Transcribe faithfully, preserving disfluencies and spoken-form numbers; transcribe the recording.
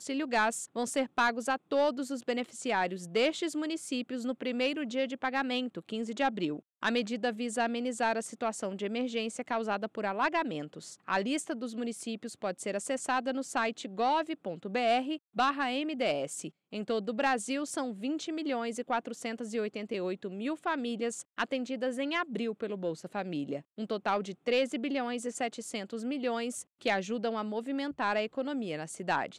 Auxílio Gás vão ser pagos a todos os beneficiários destes municípios no primeiro dia de pagamento, quinze de abril. A medida visa amenizar a situação de emergência causada por alagamentos. A lista dos municípios pode ser acessada no site gov ponto br barra M D S. Em todo o Brasil, são vinte milhões e quatrocentos e oitenta e oito mil famílias atendidas em abril pelo Bolsa Família. Um total de treze bilhões e setecentos milhões que ajudam a movimentar a economia na cidade.